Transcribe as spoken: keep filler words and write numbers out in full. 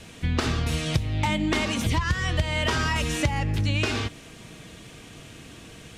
And maybe it's time that I accept it.